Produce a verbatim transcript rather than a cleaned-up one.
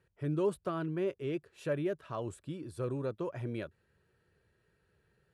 ہندوستان میں ایک شریعت ہاؤس کی ضرورت و اہمیت